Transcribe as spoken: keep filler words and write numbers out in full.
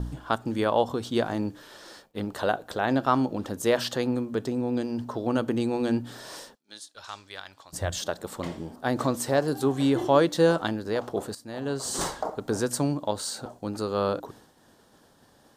hatten wir auch hier einen im kleinen Rahmen unter sehr strengen Bedingungen, Corona-Bedingungen, haben wir ein Konzert stattgefunden. Ein Konzert, so wie heute, eine sehr professionelle Besetzung aus unserer